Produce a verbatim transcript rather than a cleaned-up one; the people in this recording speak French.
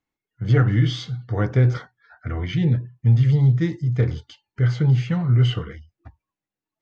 Virbius pourrait être, à l'origine, une divinité italique, personnifiant le soleil.